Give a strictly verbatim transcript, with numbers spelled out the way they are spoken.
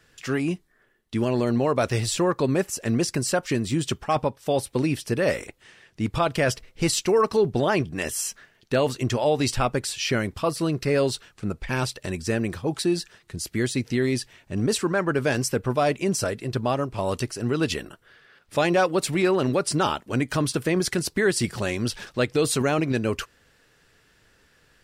History? Do you want to learn more about the historical myths and misconceptions used to prop up false beliefs today? The podcast Historical Blindness delves into all these topics, sharing puzzling tales from the past and examining hoaxes, conspiracy theories, and misremembered events that provide insight into modern politics and religion. Find out what's real and what's not when it comes to famous conspiracy claims like those surrounding the notorious